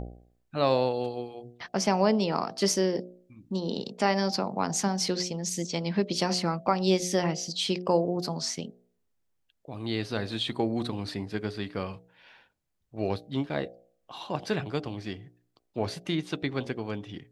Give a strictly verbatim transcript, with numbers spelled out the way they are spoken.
Hello，我想问你哦，就是嗯，你在那种晚上休息的时间，你会比较喜欢逛夜市还是去购物中心？逛夜市还是去购物中心？这个是一个，我应该，哈、这两个东西，我是第一次被问这个问题。